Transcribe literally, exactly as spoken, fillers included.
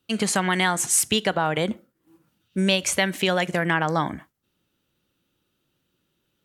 to someone else speak about it makes them feel like they're not alone.